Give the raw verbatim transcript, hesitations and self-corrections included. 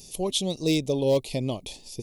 Fortunately, the law cannot.